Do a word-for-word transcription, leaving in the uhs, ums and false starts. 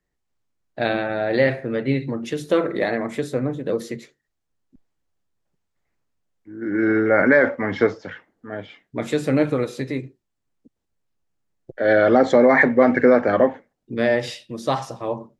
آه لعب في مدينة مانشستر، يعني مانشستر يونايتد أو السيتي. لا، لعب في مانشستر. ماشي. مانشستر يونايتد ولا السيتي؟ آه لا، سؤال واحد بقى انت كده هتعرف. ماشي، مصحصح أهو.